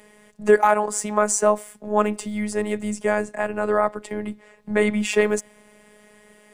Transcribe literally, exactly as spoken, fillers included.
There, I don't see myself wanting to use any of these guys at another opportunity. Maybe Sheamus.